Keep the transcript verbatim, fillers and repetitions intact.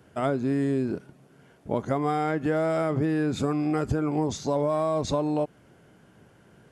عزيز، وكما جاء في سنة المصطفى صلى الله عليه وسلم